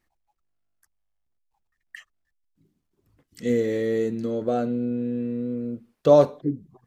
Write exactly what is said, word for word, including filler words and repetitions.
E novantotto,